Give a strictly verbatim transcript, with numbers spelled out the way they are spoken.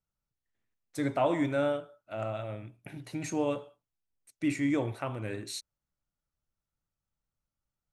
这个岛屿呢，呃，听说必须用他们的